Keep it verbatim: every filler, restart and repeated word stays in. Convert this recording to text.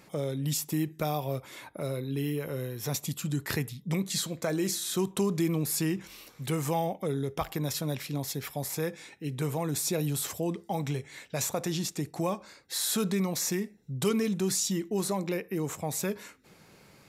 euh, listés par euh, les euh, instituts de crédit. Donc, ils sont allés s'auto-dénoncer devant euh, le parquet national financier français et devant le Serious Fraud anglais. La stratégie, c'était quoi? Se dénoncer, donner le dossier aux Anglais et aux Français